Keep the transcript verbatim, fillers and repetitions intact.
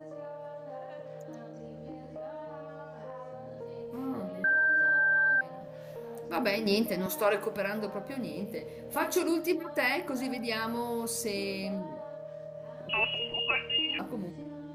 Vabbè, niente, non sto recuperando proprio niente. Faccio l'ultimo tè così vediamo se... Ah, comunque.